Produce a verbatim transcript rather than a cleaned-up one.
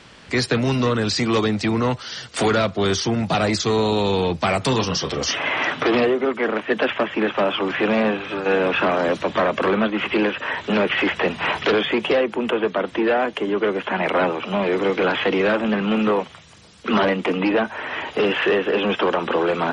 que este mundo en el siglo veintiuno fuera pues un paraíso para todos nosotros? Pues mira, yo creo que recetas fáciles para soluciones, eh, o sea, para problemas difíciles no existen, pero sí que hay puntos de partida que yo creo que están errados, ¿no? Yo creo que la seriedad en el mundo malentendida es, es, es nuestro gran problema.